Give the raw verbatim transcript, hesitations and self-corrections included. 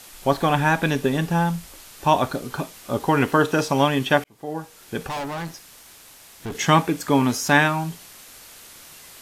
What's going to happen at the end time? Paul, according to First Thessalonians chapter four, that Paul writes, the trumpet's going to sound,